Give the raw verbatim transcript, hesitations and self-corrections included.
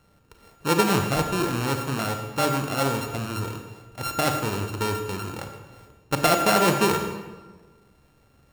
Living a healthy and westernized pleasant island comes of age, especially in today's busy life. But that's why we're here.